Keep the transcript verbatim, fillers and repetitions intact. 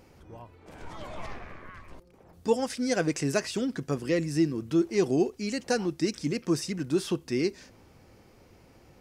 Pour en finir avec les actions que peuvent réaliser nos deux héros, il est à noter qu'il est possible de sauter